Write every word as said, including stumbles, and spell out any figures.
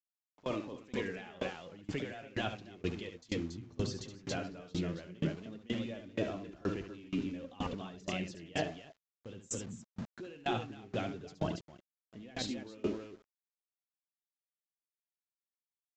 quote unquote figured it out, or you figured out enough to be able to get to close to two hundred thousand dollars a year revenue. revenue. Like maybe you haven't hit on the perfectly, you know, optimized answer yet, yet, but it's but it's good enough that you've gotten to this point. And you actually wrote